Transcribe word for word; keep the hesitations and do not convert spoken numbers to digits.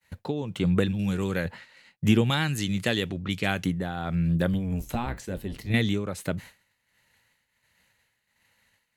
racconti, è un bel numero ora di romanzi in Italia pubblicati da, da Minfax, da Feltrinelli, ora sta